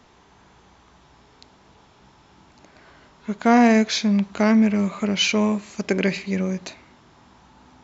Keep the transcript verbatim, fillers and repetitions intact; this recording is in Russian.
какая экшн камера хорошо фотографирует